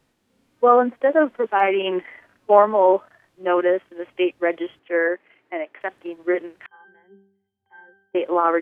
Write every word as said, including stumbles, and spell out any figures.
Well, instead of providing formal notice in the state register and accepting written comments, as state law